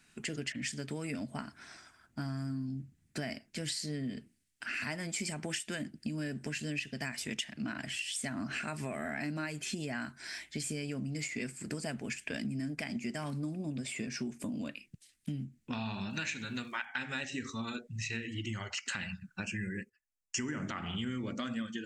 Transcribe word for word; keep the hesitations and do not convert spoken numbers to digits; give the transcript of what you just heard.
这个城市的多元化。嗯，对，就是还能去一下波士顿，因为波士顿是个大学城嘛，像哈佛、M I T 啊这些有名的学府都在波士顿，你能感觉到浓浓的学术氛围。嗯，哦，那是的，那 M I T 和那些一定要看一下，它是久仰大名。因为我当年我记得